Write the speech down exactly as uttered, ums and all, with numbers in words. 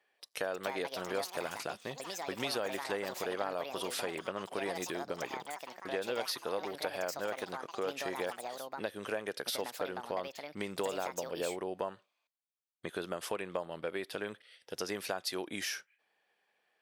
kell megérteni, vagy azt kell átlátni, hogy mi zajlik le ilyenkor egy vállalkozó fejében, amikor ilyen időkbe megyünk. Ugye növekszik az adóteher, növekednek a költségek, nekünk rengeteg szoftverünk van, mind dollárban vagy euróban, miközben forintban van bevételünk, tehát az infláció is